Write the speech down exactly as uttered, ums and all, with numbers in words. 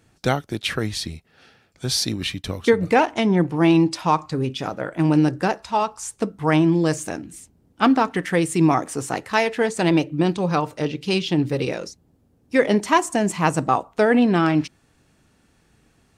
Doctor Tracy, let's see what she talks your about. Your gut and your brain talk to each other, and when the gut talks, the brain listens. I'm Doctor Tracy Marks, a psychiatrist, and I make mental health education videos. Your intestines has about thirty-nine